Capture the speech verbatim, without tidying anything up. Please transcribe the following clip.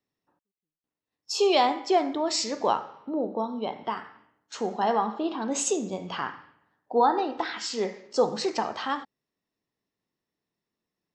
屈原卷多识广，目光远大，楚怀王非常的信任他，国内大事总是找他。